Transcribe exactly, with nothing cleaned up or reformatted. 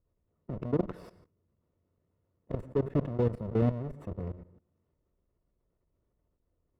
It looks as if it was born yesterday.